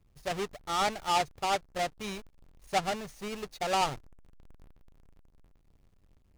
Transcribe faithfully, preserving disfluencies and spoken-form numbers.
सहित आन आस्थाक प्रति सहनशील छलाह।